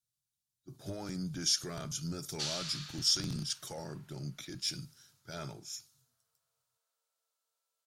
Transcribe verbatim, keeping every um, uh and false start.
The poem describes mythological scenes carved on kitchen panels.